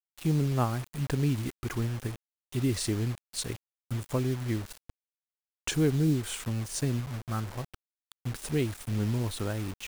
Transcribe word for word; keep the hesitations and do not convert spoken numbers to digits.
human life intermediate between the idiocy of infancy and the folly of youth, two removes from the sin of manhood, and three from remorse of age.